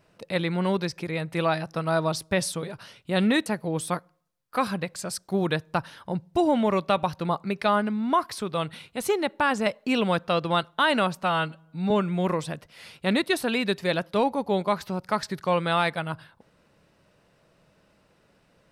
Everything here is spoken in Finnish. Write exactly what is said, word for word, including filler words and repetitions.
Eli mun uutiskirjan tilaajat on aivan spessuja. Ja nyt kuussa kahdeksas kuudetta on Puhumuru-tapahtuma, mikä on maksuton, ja sinne pääsee ilmoittautumaan ainoastaan mun muruset. Ja nyt jos sä liityt vielä toukokuun kaksituhattakaksikymmentäkolme aikana